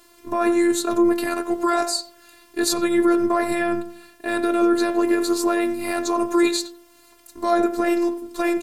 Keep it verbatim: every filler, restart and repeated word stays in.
My use of a mechanical press is something you've written by hand, and another example he gives is laying hands on a priest. By the plain, plain